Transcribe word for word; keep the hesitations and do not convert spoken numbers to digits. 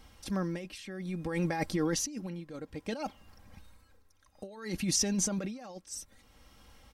customer, make sure you bring back your receipt when you go to pick it up. Or if you send somebody else,